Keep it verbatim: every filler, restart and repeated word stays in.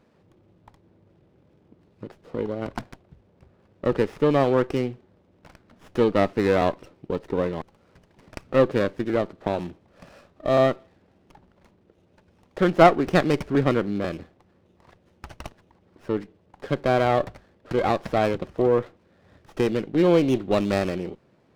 Let's play that. Okay, still not working. Still gotta figure out what's going on. Okay, I figured out the problem. Uh, turns out we can't make three hundred men. So cut that out, put it outside of the for statement. We only need one man anyway.